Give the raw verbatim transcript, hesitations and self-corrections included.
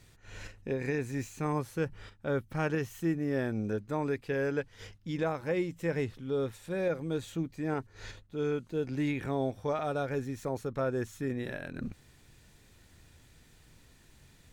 résistance palestinienne, dans lequel il a réitéré le ferme soutien de, de l'Iran à la résistance palestinienne.